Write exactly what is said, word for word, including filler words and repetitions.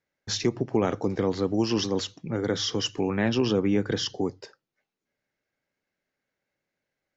La pressió popular contra els abusos dels agressors polonesos havia crescut.